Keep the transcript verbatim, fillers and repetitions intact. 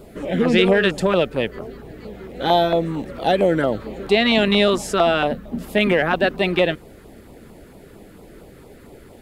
Has he heard of toilet paper? Um, I don't know. Danny O'Neill's uh, finger, how'd that thing get him?